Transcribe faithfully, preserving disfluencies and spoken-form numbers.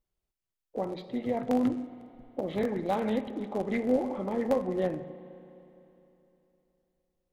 Quan estigui a punt, poseu-hi l'ànec i cobriu-ho amb aigua bullent.